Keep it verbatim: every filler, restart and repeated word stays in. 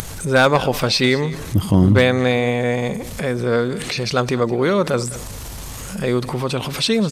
זה היה בחופשים. נכון. בין, כשהשלמתי בגרויות, אז היו תקופות של חופשים.